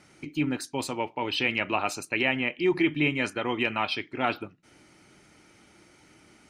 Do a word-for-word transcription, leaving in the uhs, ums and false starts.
эффективных способов повышения благосостояния и укрепления здоровья наших граждан.